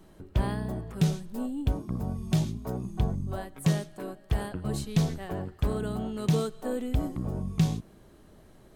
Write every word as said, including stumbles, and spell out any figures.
後にわざと倒したコロンのボトル